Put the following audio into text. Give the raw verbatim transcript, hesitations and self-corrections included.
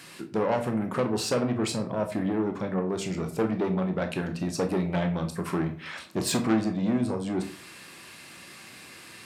they're offering an incredible seventy percent off your yearly plan to our listeners with a thirty-day money-back guarantee. It's like getting nine months for free. It's super easy to use. All you do is